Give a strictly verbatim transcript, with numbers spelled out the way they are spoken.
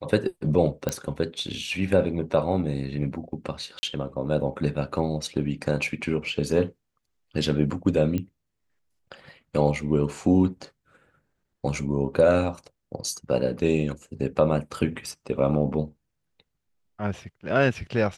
En fait, bon, parce qu'en fait, je je vivais avec mes parents, mais j'aimais beaucoup partir chez ma grand-mère. Donc, les vacances, le week-end, je suis toujours chez elle. Et j'avais beaucoup d'amis. Et on jouait au foot, on jouait aux cartes, on se baladait, on faisait pas mal de trucs. C'était vraiment bon. Ah, c'est clair, ouais, c'est clair.